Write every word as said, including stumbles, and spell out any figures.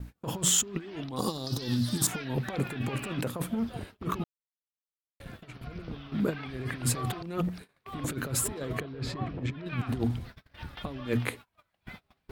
iħossu li huma għadhom jisformaw parti importanti ħafna mill-komunità li nsejtuna jien fil-każ tiegħi kellha ssir bidu hawnhekk